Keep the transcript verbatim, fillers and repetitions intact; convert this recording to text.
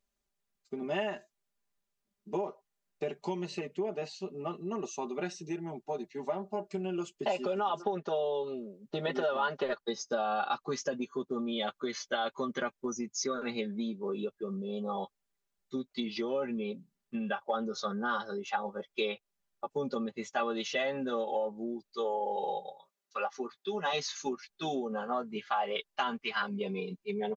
secondo me, boh, per come sei tu adesso, no, non lo so, dovresti dirmi un po' di più, vai un po' più nello specifico. Ecco, no, appunto, ti metto davanti a questa, a questa dicotomia, a questa contrapposizione che vivo io più o meno tutti i giorni da quando sono nato, diciamo, perché appunto, come ti stavo dicendo, ho avuto la fortuna e sfortuna, no, di fare tanti cambiamenti, mi hanno